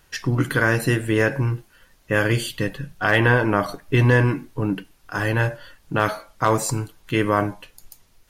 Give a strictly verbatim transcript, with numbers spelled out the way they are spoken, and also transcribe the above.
Stuhlkreise werden errichtet, einer nach innen und einer nach außen gewandt.